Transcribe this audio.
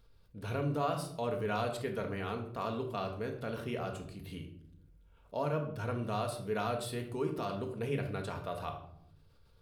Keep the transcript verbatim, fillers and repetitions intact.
دھرم داس اور ویراج کے درمیان تعلقات میں تلخی آ چکی تھی، اور اب دھرم داس ویراج سے کوئی تعلق نہیں رکھنا چاہتا تھا۔